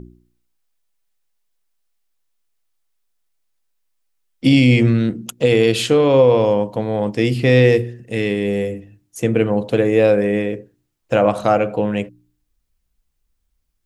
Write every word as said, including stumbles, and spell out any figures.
Y mm, eh, yo, como te dije, eh, siempre me gustó la idea de trabajar con un equipo.